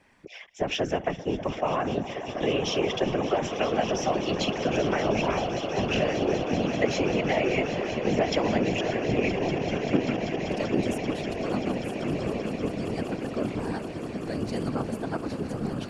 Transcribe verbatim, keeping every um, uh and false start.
Zawsze za takimi pochwałami kryje się jeszcze druga strona, że są i ci, którzy mają żal, że nigdy się nie daje zaciągnąć przez chwilę. Chciałbym Cię zgłosić po nowo. dwudziestego piątego będzie nowa wystawa poświęcona